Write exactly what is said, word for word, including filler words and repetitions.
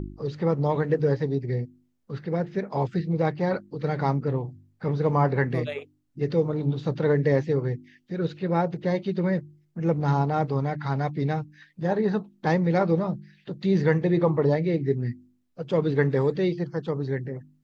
उसके बाद नौ घंटे तो ऐसे बीत गए. उसके बाद फिर ऑफिस में जाके यार उतना काम करो, कम से कम आठ घंटे. वही। ये तो मतलब सत्रह घंटे ऐसे हो गए. फिर उसके बाद क्या है कि तुम्हें मतलब नहाना धोना खाना पीना, यार ये सब टाइम मिला दो ना, तो तीस घंटे भी कम पड़ जाएंगे एक दिन में. और चौबीस घंटे होते ही सिर्फ है चौबीस घंटे.